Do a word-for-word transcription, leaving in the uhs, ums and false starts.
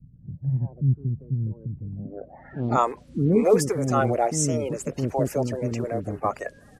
Um, most of the time what I've seen is that people are filtering into an open bucket.